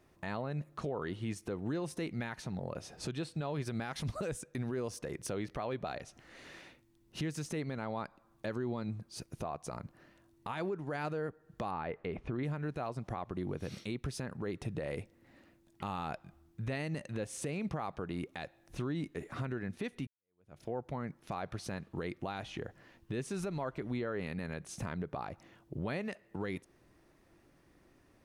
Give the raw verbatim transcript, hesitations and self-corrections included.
Alan Corey. He's the real estate maximalist. So just know he's a maximalist in real estate. So he's probably biased. Here's the statement I want everyone's thoughts on. I would rather buy a three hundred thousand property with an eight percent rate today uh, than the same property at three hundred fifty with a four point five percent rate last year. This is the market we are in, and it's time to buy. When rates